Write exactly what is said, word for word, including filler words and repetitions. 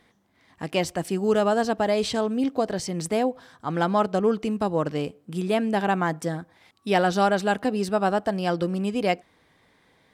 Aquesta figura va desaparèixer el mil quatre-cents deu amb la mort de l'últim paborde, Guillem de Gramatge, i aleshores l'arquebisbe va detenir el domini directe